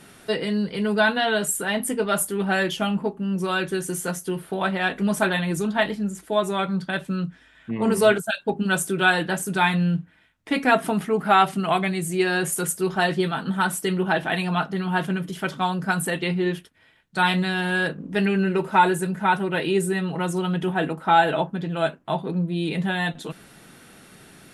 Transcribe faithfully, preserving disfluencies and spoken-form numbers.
In, in Uganda, das Einzige, was du halt schon gucken solltest, ist, dass du vorher, du musst halt deine gesundheitlichen Vorsorgen treffen und du Mhm. solltest halt gucken, dass du da, dass du deinen Pickup vom Flughafen organisierst, dass du halt jemanden hast, dem du halt einigermaßen, dem du halt vernünftig vertrauen kannst, der dir hilft, deine, wenn du eine lokale SIM-Karte oder eSIM oder so, damit du halt lokal auch mit den Leuten auch irgendwie Internet